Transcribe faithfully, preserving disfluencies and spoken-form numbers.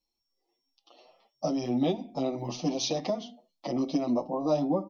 Evidentment, en atmosferes seques, que no tenen vapor d'aigua,